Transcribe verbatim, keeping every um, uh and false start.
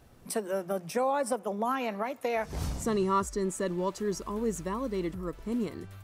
to the, the jaws of the lion right there. Sunny Hostin said Walters always validated her opinion.